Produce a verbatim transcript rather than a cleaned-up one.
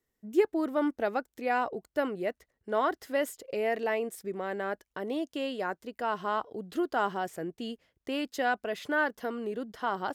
अद्य पूर्वं प्रवक्त्र्या उक्तं यत् नॉर्थवेस्ट् एर्लैन्स् विमानात् अनेके यात्रिकाः उद्धृताः सन्ति, ते च प्रश्नार्थं निरुद्धाः।